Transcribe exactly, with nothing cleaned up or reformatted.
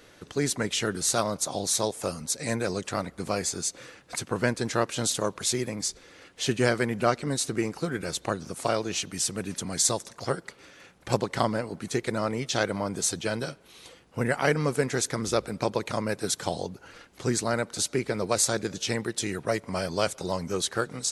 Please make sure to silence all cell phones and electronic devices to prevent interruptions to our proceedings. Should you have any documents to be included as part of the file, they should be submitted to myself, the clerk. Public comment will be taken on each item on this agenda. When your item of interest comes up and public comment is called, please line up to speak on the west side of the chamber to your right and my left along those curtains.